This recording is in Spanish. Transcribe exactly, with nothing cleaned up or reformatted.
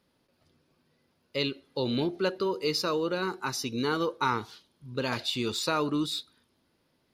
El omóplato es ahora asignado a "Brachiosaurus".